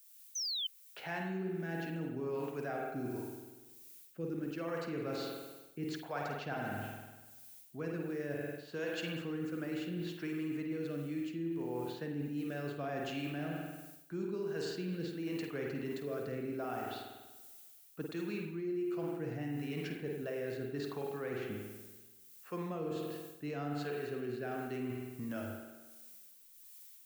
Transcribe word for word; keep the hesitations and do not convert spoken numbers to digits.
Can you imagine a world without Google? For the majority of us, it's quite a challenge. Whether we're searching for information, streaming videos on YouTube, or sending emails via Gmail, Google has seamlessly integrated into our daily lives. But do we really comprehend the intricate layers of this corporation? For most, the answer is a resounding no.